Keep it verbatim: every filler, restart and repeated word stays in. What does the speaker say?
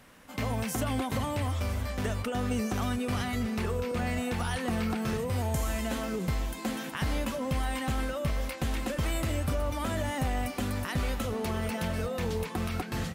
Oh, summer come, the club is on you and low, and if I let you low, wine down low, and you go wine down low, baby, me come on, and you go wine down low.